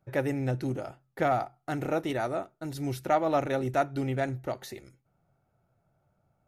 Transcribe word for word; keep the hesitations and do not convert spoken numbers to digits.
decadent natura que, en retirada, ens mostrava la realitat d'un hivern pròxim.